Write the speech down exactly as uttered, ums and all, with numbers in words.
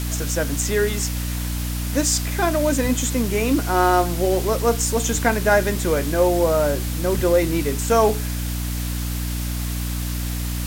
Best of seven series. This kind of was an interesting game. Um, well, let, let's let's just kind of dive into it. No uh, no delay needed. So